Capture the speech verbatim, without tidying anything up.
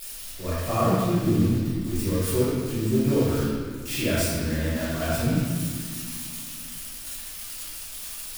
What ought you do with your foot through the door? She asked the man, laughing.